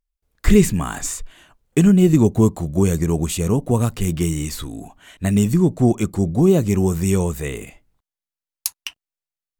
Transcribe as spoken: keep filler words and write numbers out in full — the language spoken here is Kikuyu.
Christmas. Ino nĩ thigũkũ ĩkũngũyagĩrwo gũciarwo kwa gakenge Yesu, na nĩ thigũkũ ĩkũngũyagĩrwo thĩ yothe.